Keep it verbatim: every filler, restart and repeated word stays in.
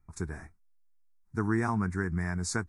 today. The Real Madrid man is set